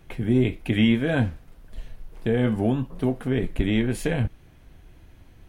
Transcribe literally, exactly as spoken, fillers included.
Kvekrive. Det er vondt å kvekrive seg.